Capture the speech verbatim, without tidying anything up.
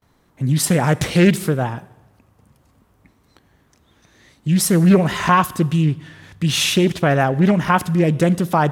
And you say, I paid for that. You say we don't have to be, be shaped by that. We don't have to be identified